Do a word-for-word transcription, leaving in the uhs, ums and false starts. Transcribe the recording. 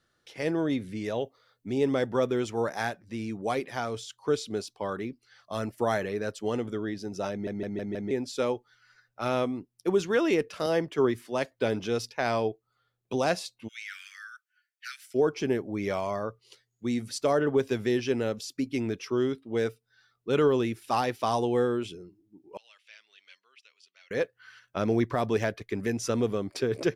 can reveal, me and my brothers were at the White House Christmas party on Friday. That's one of the reasons I'm in. And so um, it was really a time to reflect on just how blessed we are, how fortunate we are. We've started with a vision of speaking the truth with literally five followers and all our family members. That was about it. Um, and we probably had to convince some of them to, to